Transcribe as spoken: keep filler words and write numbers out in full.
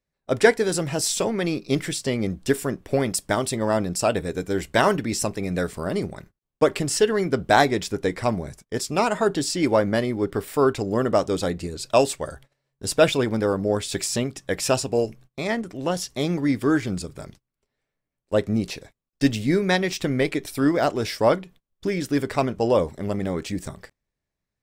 Objectivism has so many interesting and different points bouncing around inside of it that there's bound to be something in there for anyone. But considering the baggage that they come with, it's not hard to see why many would prefer to learn about those ideas elsewhere, especially when there are more succinct, accessible, and less angry versions of them. Like Nietzsche. Did you manage to make it through Atlas Shrugged? Please leave a comment below and let me know what you think.